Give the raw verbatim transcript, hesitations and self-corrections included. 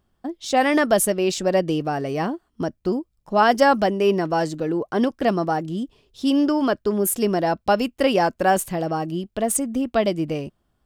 ಶರಣಬಸವೇಶ್ವರ ದೇವಾಲಯ ಮತ್ತು ಖ್ವಾಜಾ ಬಂದೇ ನವಾಜ್ಗಳು ಅನುಕ್ರಮವಾಗಿ ಹಿಂದೂ ಮತ್ತು ಮುಸ್ಲಿಮರ ಪವಿತ್ರ ಯಾತ್ರಾ ಸ್ಥಳವಾಗಿ ಪ್ರಸಿದ್ಧಿ ಪಡೆದಿದೆ.